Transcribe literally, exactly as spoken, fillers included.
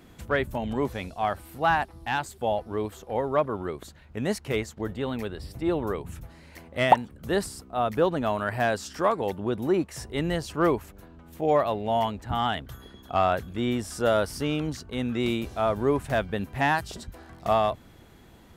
Spray foam roofing are flat asphalt roofs or rubber roofs. In this case, we're dealing with a steel roof. And this uh, building owner has struggled with leaks in this roof for a long time. Uh, these uh, seams in the uh, roof have been patched uh,